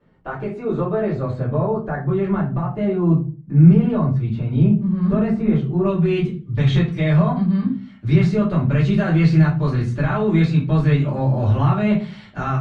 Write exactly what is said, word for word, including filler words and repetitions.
Tak keď si ju zoberieš so sebou, tak budeš mať batériu milión cvičení, mm-hmm. ktoré si vieš urobiť bez všetkého. Mm-hmm. Vieš si o tom prečítať, vieš si napozrieť stravu, vieš si pozrieť o, o hlave. A